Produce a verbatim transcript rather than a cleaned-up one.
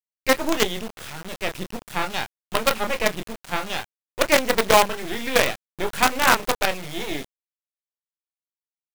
แกก็พูดอย่างนี้ทุกครั้งเนี่ยแกผิดทุกครั้งอ่ะมันก็ทำให้แกผิดทุกครั้งอ่ะแล้วแกจะไปยอมมันอยู่เรื่อยๆอ่ะเดี๋ยวครั้งหน้ามันก็เป็นอย่างนี้อีก